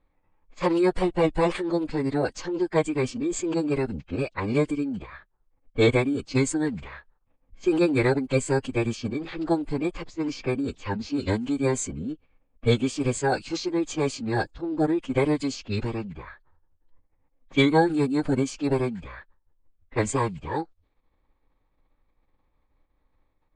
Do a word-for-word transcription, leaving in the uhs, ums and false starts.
삼이오 팔팔팔 항공편으로 청두까지 가시는 승객 여러분께 알려드립니다. 대단히 죄송합니다. 승객 여러분께서 기다리시는 항공편의 탑승 시간이 잠시 연기되었으니 대기실에서 휴식을 취하시며 통보를 기다려주시기 바랍니다. 즐거운 연휴 보내시기 바랍니다. 감사합니다.